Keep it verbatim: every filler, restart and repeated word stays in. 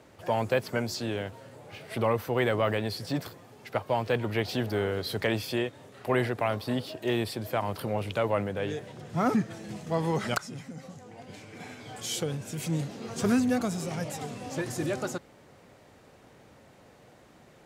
Pas en tête, même si euh, je suis dans l'euphorie d'avoir gagné ce titre, je perds pas en tête l'objectif de se qualifier pour les Jeux paralympiques et essayer de faire un très bon résultat, avoir une médaille. Hein? Bravo. Merci. C'est fini. Ça fait du bien quand ça s'arrête. C'est bien quand ça